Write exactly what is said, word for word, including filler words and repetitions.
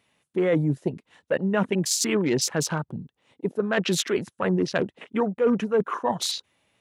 fear you think that nothing serious has happened. If the magistrates find this out, you'll go to the cross.